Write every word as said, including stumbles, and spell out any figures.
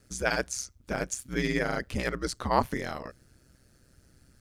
That's that's the uh, cannabis coffee hour.